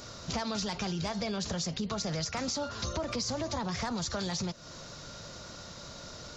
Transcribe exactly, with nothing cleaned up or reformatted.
Damos la calidad de nuestros equipos de descanso porque solo trabajamos con las mejores.